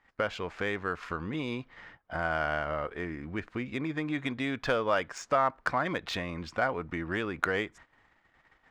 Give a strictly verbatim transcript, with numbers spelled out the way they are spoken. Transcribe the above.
special favor for me. Uh, if we anything you can do to like stop climate change, that would be really great.